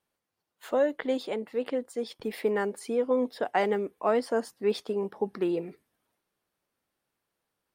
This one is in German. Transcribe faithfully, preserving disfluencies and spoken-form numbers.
Folglich entwickelt sich die Finanzierung zu einem äußerst wichtigen Problem.